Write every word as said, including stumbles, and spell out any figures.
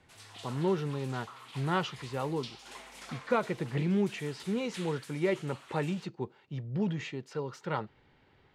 помноженные на нашу физиологию. И как эта гремучая смесь может влиять на политику и будущее целых стран.